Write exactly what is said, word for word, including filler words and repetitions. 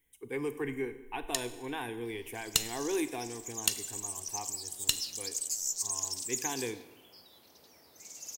But they look pretty good. I thought, well, not really a trap game. I really thought North Carolina could come out on top in this one, but um, they kind of